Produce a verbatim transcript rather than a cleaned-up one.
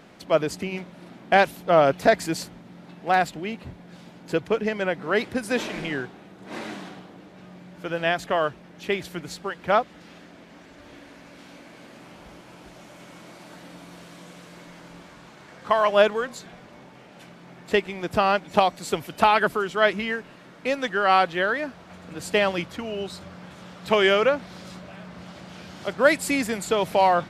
by this team at uh, Texas last week to put him in a great position here for the NASCAR chase for the Sprint Cup. Carl Edwards taking the time to talk to some photographers right here in the garage area in the Stanley Tools Toyota. A great season so far